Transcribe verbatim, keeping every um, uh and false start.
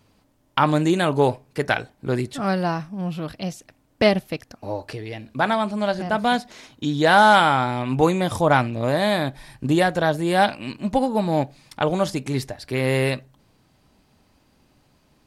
Amandine Algo, ¿qué tal? Lo he dicho. Hola, bonjour. Es perfecto. Oh, qué bien. Van avanzando las perfecto. etapas y ya voy mejorando, ¿eh? Día tras día. Un poco como algunos ciclistas que